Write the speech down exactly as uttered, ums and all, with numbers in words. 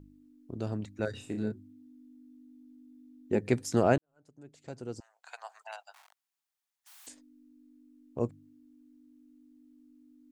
Oder haben die gleich viele? Ja, gibt's nur eine Antwortmöglichkeit oder sind können auch mehrere? Ok